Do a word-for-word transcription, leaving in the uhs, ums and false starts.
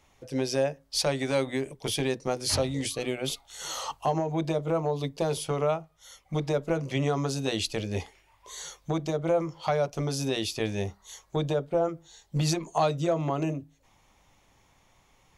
Saygıda kusur etmedi, saygı gösteriyoruz. Ama bu deprem olduktan sonra bu deprem dünyamızı değiştirdi. Bu deprem hayatımızı değiştirdi. Bu deprem bizim Adıyaman'ın